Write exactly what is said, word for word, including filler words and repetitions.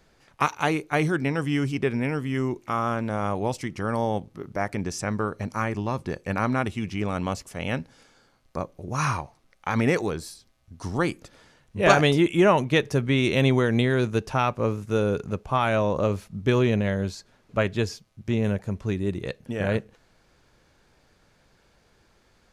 I, I heard an interview. He did an interview on uh, Wall Street Journal back in December, and I loved it. And I'm not a huge Elon Musk fan, but wow. I mean, it was great. Yeah, but, I mean, you, you don't get to be anywhere near the top of the, the pile of billionaires by just being a complete idiot, yeah. right?